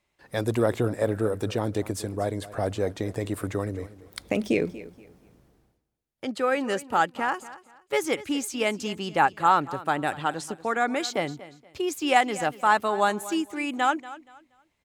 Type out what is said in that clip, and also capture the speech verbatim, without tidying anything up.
and the director and editor of the John Dickinson Writings Project. Jane, thank you for joining me. Thank you. Enjoying this podcast? Visit P C N T V dot com to find out how to support our mission. P C N is a five oh one c three non-